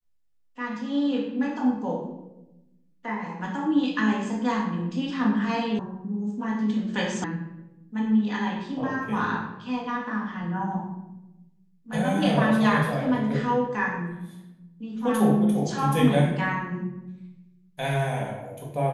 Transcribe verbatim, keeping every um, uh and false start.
การที่ไม่ตรงปกแต่มันต้องมีอะไรสักอย่างหนึ่งที่ทำให้ move มาจนถึง flex มันมีอะไรที่โอเคมากกว่าแค่หน้าตาภายนอกมันอ่าต้องมีบางอใช่ใช่ย่างที่มันพูดเข้ากันมีความพูดถูกพูดถูกชอบเหมืจริงๆนะอนกันอ่าถูกต้อง